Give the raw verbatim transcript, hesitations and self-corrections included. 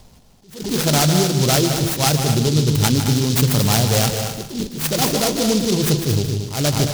की खराबी और बुराई कुफार के दिलों में बिठाने के लिए उनसे फरमाया गया कि तुम किस तरह खुदा के मुनकिर हो सकते हो। हालांकि